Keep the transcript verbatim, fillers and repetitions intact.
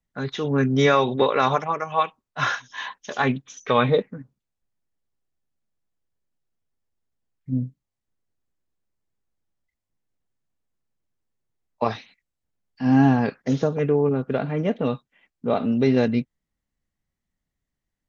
Nói chung là nhiều bộ là hot hot hot hot. Chắc anh có hết. Ừ. Ôi, à, anh Song Edo là cái đoạn hay nhất rồi. Đoạn bây giờ đi